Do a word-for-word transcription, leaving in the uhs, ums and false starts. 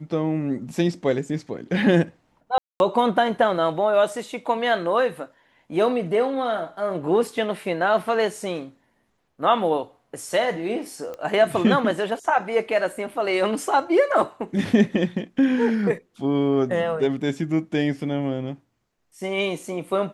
Então, sem spoiler, sem spoiler. Vou contar então, não. Bom, eu assisti com minha noiva e eu me dei uma angústia no final. Eu falei assim: não, amor, é sério isso? Aí ela falou: não, mas eu já sabia que era assim. Eu falei: eu não sabia, não. Pô, É, ué. deve ter sido tenso, né, mano? Sim, sim, foi um